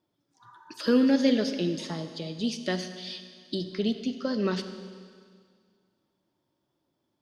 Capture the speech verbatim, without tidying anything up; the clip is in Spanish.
Fue uno de los ensayistas y críticos más